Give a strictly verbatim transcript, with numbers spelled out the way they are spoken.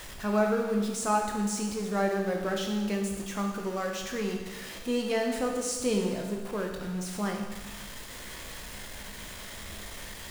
However, when he sought to unseat his rider by brushing against the trunk of a large tree, he again felt the sting of the quirt on his flank.